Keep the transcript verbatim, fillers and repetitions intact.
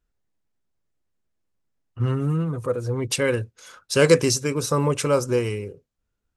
Mm, me parece muy chévere. O sea que a ti sí te gustan mucho las de